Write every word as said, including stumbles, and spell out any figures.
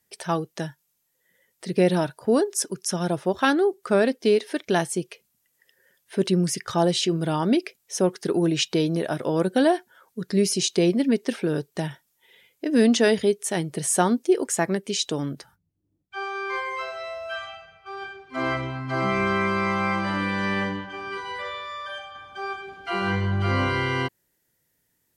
gehalten. Der Gerhard Kunz und Sarah Vochenu gehören dir für die Lesung. Für die musikalische Umrahmung sorgt der Uli Steiner an Orgel und Lucy Steiner mit der Flöte. Ich wünsche euch jetzt eine interessante und gesegnete Stunde.